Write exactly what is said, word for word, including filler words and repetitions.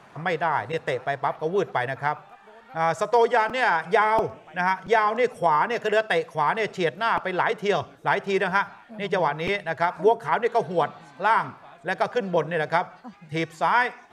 ไม่ได้เนี่ยเตะไปปั๊บก็วืดไปนะครับสโตยานเนี่ยยาวนะฮะยาวเนี่ยขวาเนี่ยคือเตะขวาเนี่ยเฉียดหน้าไปหลายเที่ยวหลายทีนะฮะนี่จังหวะนี้นะครับบัวขาวเนี่ยก็หวดล่างแล้วก็ขึ้นบนนี่แหละครับถีบซ้าย